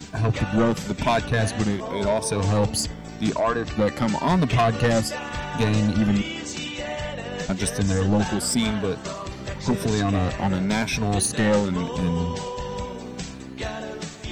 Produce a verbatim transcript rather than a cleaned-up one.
help the growth of the podcast, but it, it also helps the artists that come on the podcast gain even, not just in their local scene, but hopefully on a on a national scale and, and